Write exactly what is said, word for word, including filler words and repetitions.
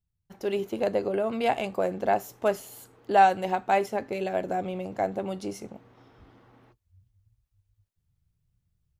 turísticas de Colombia encuentras pues la bandeja paisa, que la verdad a mí me encanta muchísimo.